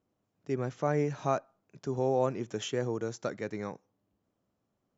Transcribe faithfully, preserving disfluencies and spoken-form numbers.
they might find it hard to hold on if the shareholders start getting out